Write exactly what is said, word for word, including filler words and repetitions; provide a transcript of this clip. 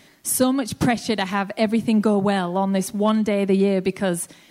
So much pressure to have everything go well on this one day of the year because